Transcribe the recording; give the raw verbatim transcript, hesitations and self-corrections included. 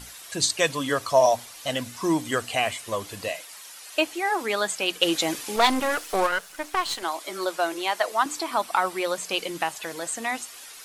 to schedule your call and improve your cash flow today. If you're a real estate agent, lender, or professional in Livonia that wants to help our real estate investor listeners,